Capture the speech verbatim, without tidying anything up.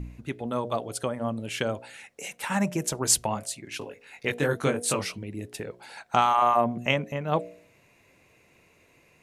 people know about what's going on in the show, it kind of gets a response usually if they're good at social media too. Um, and and I'll